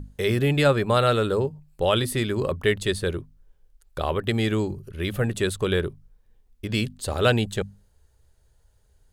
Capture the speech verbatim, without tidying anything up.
Air India విమానాలలో పాలసీలు update చేసారు, కాబట్టి మీరు రీఫండ్ చేసుకోలేరు, ఇది చాలా నీచం.